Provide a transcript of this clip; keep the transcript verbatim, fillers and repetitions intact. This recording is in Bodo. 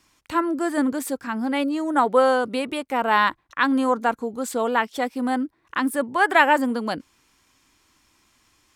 खेबथाम गोजोन गोसोखांहोनायनि उनावबो बे बेकारा आंनि अर्डारखौ गोसोआव लाखियाखैमोन, आं जोबोद रागा जोंदोंमोन!